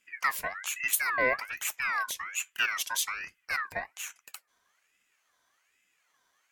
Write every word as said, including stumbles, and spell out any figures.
Difference is the amount of experiences, that is to say, inputs.